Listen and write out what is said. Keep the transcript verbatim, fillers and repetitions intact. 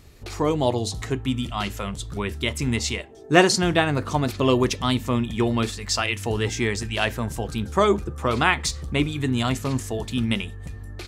Pro models could be the iPhones worth getting this year. Let us know down in the comments below which iPhone you're most excited for this year. Is it the iPhone fourteen Pro, the Pro Max, maybe even the iPhone fourteen mini?